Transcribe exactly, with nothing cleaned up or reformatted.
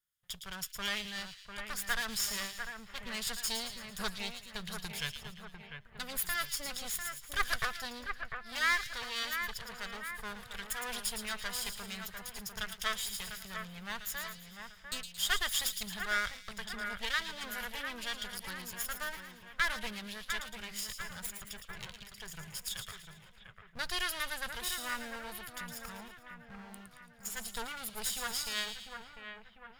czy po raz kolejny, to postaram się jak najszybciej dobiec dobrze do brzegu. No więc ten odcinek jest trochę o tym, jak to jest być krasnoludką, który całe życie miota się pomiędzy poczuciem sprawczości a chwilami niemocy i przede wszystkim chyba o takim wybieraniu między robieniem rzeczy w zgodzie ze sobą, a robieniem rzeczy, których się od nas oczekuje i które zrobić trzeba. Do tej rozmowy zaprosiłam Lulu Zubczyńską. W zasadzie to Lulu zgłosiła się